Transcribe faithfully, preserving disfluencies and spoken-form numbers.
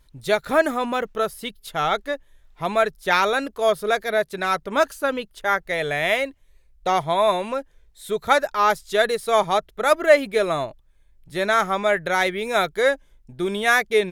जखन हमर प्रशिक्षक हमर चालन कौशलक रचनात्मक समीक्षा कयलनि तऽ हम सुखद आश्चर्यसँ हतप्रभ रहि गेलहुँ, जेना हमर ड्राइविंगक दुनियाँके